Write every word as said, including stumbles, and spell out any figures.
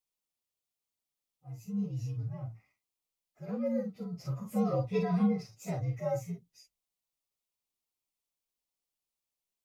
아, 스님이시구나. 그러면은 좀 적극성을 어필을 하면 좋지 않을까 싶